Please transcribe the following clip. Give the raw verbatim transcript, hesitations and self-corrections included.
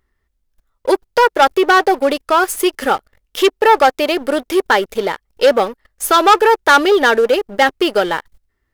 ଉକ୍ତ ପ୍ରତିବାଦଗୁଡ଼ିକ ଶୀଘ୍ର କ୍ଷିପ୍ର ଗତିରେ ବୃଦ୍ଧି ପାଇଥିଲା ଏବଂ ସମଗ୍ର ତାମିଲନାଡୁରେ ବ୍ୟାପିଗଲା ।